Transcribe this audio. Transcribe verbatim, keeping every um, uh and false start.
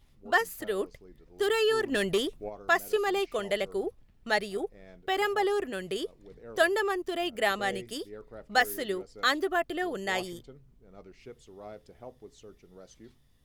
Bus route Thuraiyur నుండి పచ్చిమలై కొండలకు మరియు పెరంబలూర్ నుండి తొండమన్తురై గ్రామానికి బస్సులు అందుబాటులో ఉన్నాయి.